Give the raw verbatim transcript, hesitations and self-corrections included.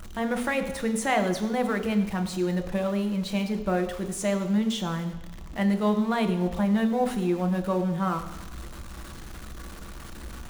I am afraid the twin sailors will never again come to you in the pearly, enchanted boat with a sail of moonshine, and the golden lady will play no more for you on her golden harp.